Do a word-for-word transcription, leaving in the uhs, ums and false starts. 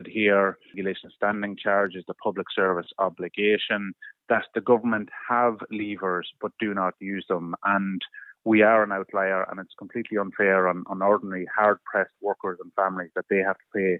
here, regulation standing charges, the public service obligation, that the government have levers but do not use them. And we are an outlier, and it's completely unfair on, on ordinary hard-pressed workers and families that they have to pay